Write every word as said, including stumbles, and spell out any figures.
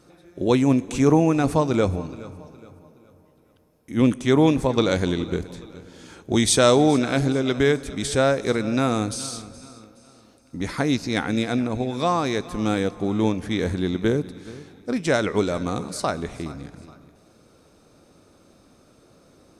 وينكرون فضلهم، ينكرون فضل أهل البيت ويساوون أهل البيت بسائر الناس، بحيث يعني أنه غاية ما يقولون في أهل البيت رجال علماء صالحين يعني.